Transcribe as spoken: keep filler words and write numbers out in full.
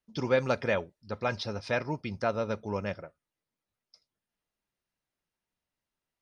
trobem la creu, de planxa de ferro pintada de color negre.